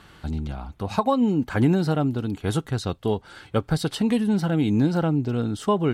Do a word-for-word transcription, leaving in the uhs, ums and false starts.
아니냐. 또 학원 다니는 사람들은 계속해서 또 옆에서 챙겨주는 사람이 있는 사람들은 수업을